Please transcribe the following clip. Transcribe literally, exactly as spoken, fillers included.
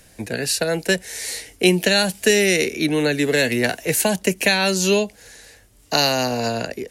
interessante. Entrate in una libreria e fate caso a,